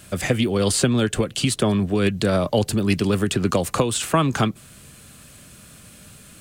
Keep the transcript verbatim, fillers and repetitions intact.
of heavy oil, similar to what Keystone would uh, ultimately deliver to the Gulf Coast from com-